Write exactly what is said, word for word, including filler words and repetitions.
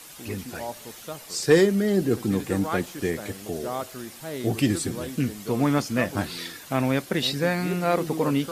減退。生命力の減退って結構大きいですよね。うん、と思いますね。はい、あのやっぱり自然があるところに